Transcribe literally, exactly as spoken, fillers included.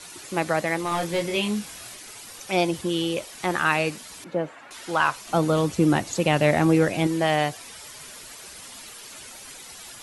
my brother-in-law is visiting, and he and I just laughed a little too much together, and we were in the